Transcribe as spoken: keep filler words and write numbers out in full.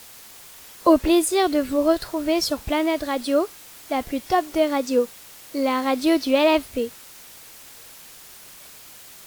Au plaisir de vous retrouver sur Planète Radio, la plus top des radios, la radio du L F P.